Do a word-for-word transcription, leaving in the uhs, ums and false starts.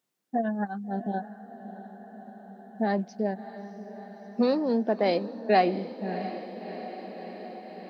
हाँ, हाँ, हाँ, हाँ। अच्छा। हुँ, हुँ, पता है, फ्राई, हाँ।